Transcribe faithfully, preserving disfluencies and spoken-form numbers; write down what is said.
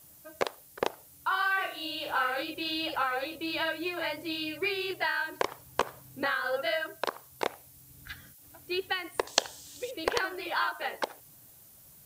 R E R E B R E B O U N D, rebound. Malibu. Defense. Become the offense.